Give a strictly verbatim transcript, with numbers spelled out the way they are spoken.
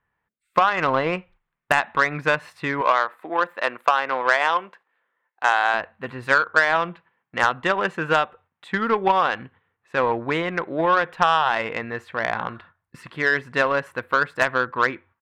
Finally, that brings us to our fourth and final round, uh, the dessert round. Now, Dillis is up two to one, so a win or a tie in this round secures Dillis the first ever Great